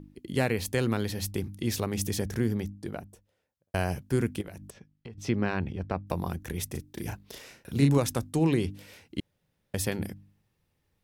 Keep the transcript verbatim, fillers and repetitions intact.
järjestelmällisesti islamistiset ryhmittyvät ää, pyrkivät etsimään ja tappamaan kristittyjä. Libyasta tuli sen